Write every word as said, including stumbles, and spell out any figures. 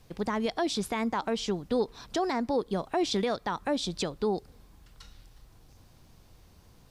北部大约二十三到二十五度，中南部有二十六到二十九度。